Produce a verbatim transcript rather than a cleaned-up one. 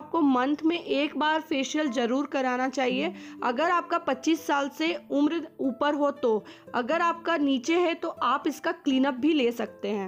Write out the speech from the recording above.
आपको मंथ में एक बार फेशियल ज़रूर कराना चाहिए। अगर आपका पच्चीस साल से उम्र ऊपर हो तो, अगर आपका नीचे है तो आप इसका क्लीनअप भी ले सकते हैं।